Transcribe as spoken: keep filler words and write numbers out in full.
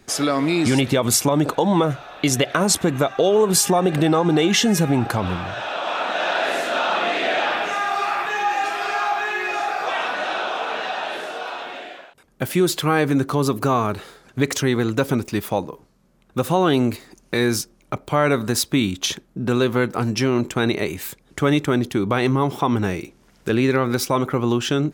Unity of Islamic Ummah is the aspect that all of Islamic denominations have in common. If you strive in the cause of God, victory will definitely follow. The following is a part of the speech delivered on June twenty-eighth, twenty twenty-two by Imam Khamenei, the leader of the Islamic Revolution